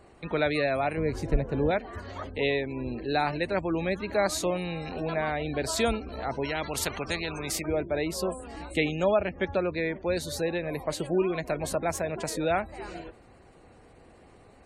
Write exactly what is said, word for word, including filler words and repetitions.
Con la vida de barrio que existe en este lugar. Eh, las letras volumétricas son una inversión apoyada por Cercotec y el municipio de Valparaíso que innova respecto a lo que puede suceder en el espacio público en esta hermosa plaza de nuestra ciudad.